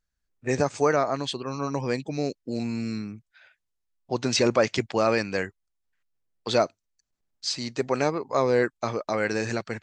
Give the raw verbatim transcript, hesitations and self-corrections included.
Desde afuera a nosotros no nos ven como un potencial país que pueda vender. O sea, si te pones a a ver, a, a ver desde la